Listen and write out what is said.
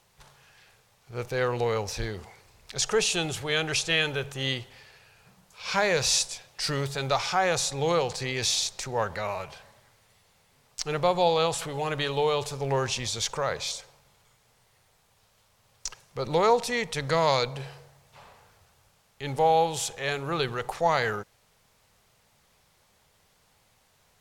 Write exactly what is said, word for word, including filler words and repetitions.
that they are loyal to. As Christians, we understand that the highest truth and the highest loyalty is to our God. And above all else, we want to be loyal to the Lord Jesus Christ. But loyalty to God involves and really requires